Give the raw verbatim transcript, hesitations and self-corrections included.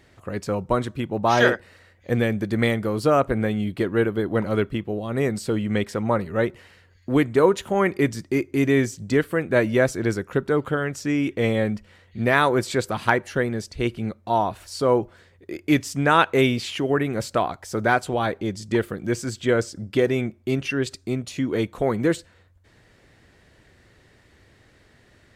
right? So a bunch of people buy sure. it, and then the demand goes up, and then you get rid of it when other people want in, so you make some money, right? With Dogecoin, it's it, it is different that, yes, it is a cryptocurrency, and now it's just the hype train is taking off. So it's not a shorting a stock. So that's why it's different. This is just getting interest into a coin. There's